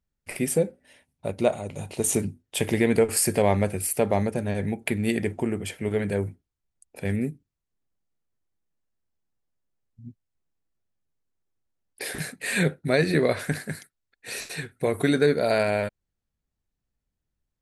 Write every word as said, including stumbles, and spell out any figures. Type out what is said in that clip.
رخيصه. هتلاقي هتلسن شكل جامد قوي في السيت اب عامه. السيت اب عامه هي- ممكن يقلب كله يبقى شكله جامد قوي. فاهمني؟ ماشي بقى. ما هو كل ده بيبقى